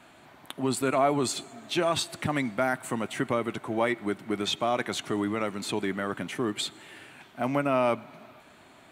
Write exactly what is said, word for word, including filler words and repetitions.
was that I was just coming back from a trip over to Kuwait with, with the Spartacus crew. We went over and saw the American troops. And when a